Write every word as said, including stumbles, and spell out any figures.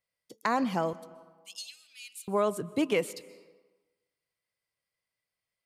and health, the E U remains the world's biggest